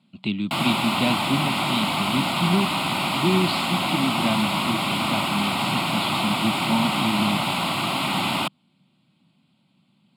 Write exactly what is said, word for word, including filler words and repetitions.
Et le prix du gaz domestique, le kilo de six kilogrammes coûte quatre mille sept cent soixante-dix francs et